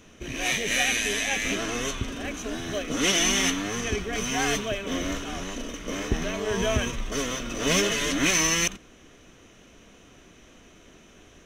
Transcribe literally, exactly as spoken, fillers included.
It's actually excellent, excellent place. You got a great guide laying on it now. Now we're done.